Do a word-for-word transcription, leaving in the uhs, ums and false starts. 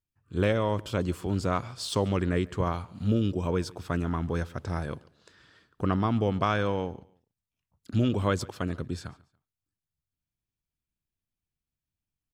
Leo tutajifunza somo linaitwa Mungu hawezi kufanya mambo yafuatayo. Kuna mambo ambayo Mungu hawezi kufanya kabisa.